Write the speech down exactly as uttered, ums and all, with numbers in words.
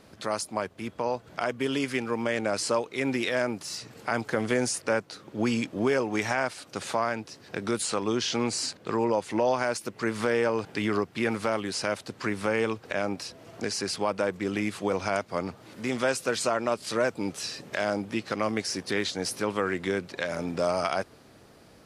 Trust my people. I believe in Romania. So in the end, I'm convinced that we will, we have to find good solutions. The rule of law has to prevail. The European values have to prevail. And this is what I believe will happen. The investors are not threatened and the economic situation is still very good. And uh, I